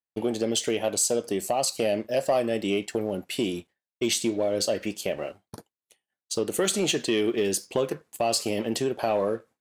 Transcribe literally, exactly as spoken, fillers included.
I'm going to demonstrate how to set up the Foscam F I nine eight two one P H D wireless I P camera. So the first thing you should do is plug the Foscam into the power